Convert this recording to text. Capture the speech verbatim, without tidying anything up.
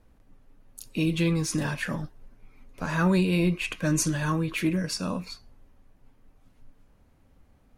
Aging is natural, but how we age depends on how we treat ourselves.